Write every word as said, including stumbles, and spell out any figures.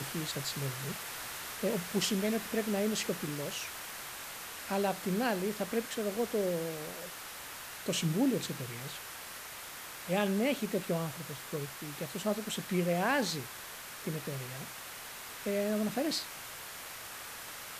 κίνηση σαν τη σημερινή, που σημαίνει ότι πρέπει να είναι σιωπηλός, αλλά απ' την άλλη θα πρέπει, ξέρω εγώ, το, το συμβούλιο της εταιρείας, εάν έχει τέτοιο άνθρωπο στην κορυφή και αυτός ο άνθρωπος επηρεάζει την εταιρεία, ε, να τον αφαιρέσει.